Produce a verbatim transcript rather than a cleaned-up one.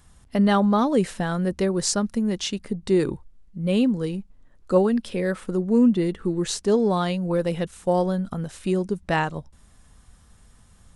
And now Molly found that there was something that she could do, namely, go and care for the wounded who were still lying where they had fallen on the field of battle.